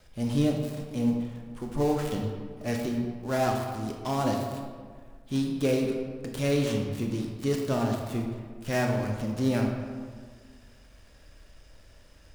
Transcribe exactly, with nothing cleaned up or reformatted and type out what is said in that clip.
And here, in proportion as the roused the honest, he gave occasion to the dishonest to cavil and condemn.